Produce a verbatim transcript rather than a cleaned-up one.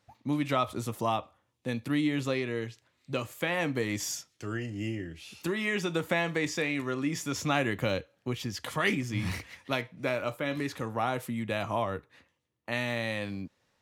movie drops, it's a flop. Then three years later, the fan base. Three years. Three years of the fan base saying release the Snyder Cut, which is crazy. Like that a fan base could ride for you that hard. And